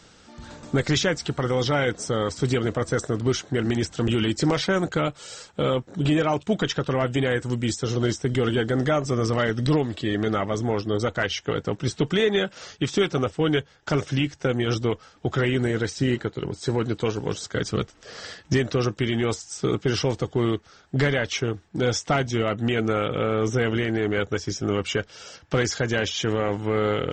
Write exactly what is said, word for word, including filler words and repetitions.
На Крещатике продолжается судебный процесс над бывшим премьер-министром Юлией Тимошенко. Генерал Пукач, которого обвиняет в убийстве журналиста Георгия Гангадзе, называет громкие имена возможных заказчиков этого преступления. И все это на фоне конфликта между Украиной и Россией, который вот сегодня тоже, можно сказать, в этот день тоже перенес, перешел в такую горячую стадию обмена заявлениями относительно вообще происходящего в